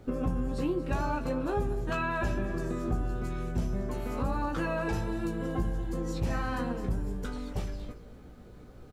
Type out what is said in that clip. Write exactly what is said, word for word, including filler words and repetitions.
Think of your mother before the sky.